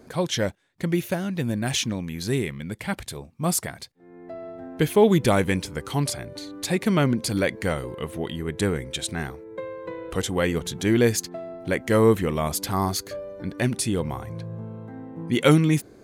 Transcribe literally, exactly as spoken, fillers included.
culture can be found in the National Museum in the capital, Muscat. Before we dive into the content, take a moment to let go of what you were doing just now. Put away your to-do list, let go of your last task, and empty your mind. The only